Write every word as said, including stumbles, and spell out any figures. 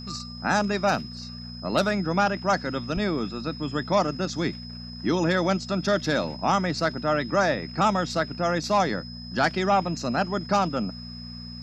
and events. A living dramatic record of the news as it was recorded this week. You'll hear Winston Churchill, Army Secretary Gray, Commerce Secretary Sawyer, Jackie Robinson, Edward Condon,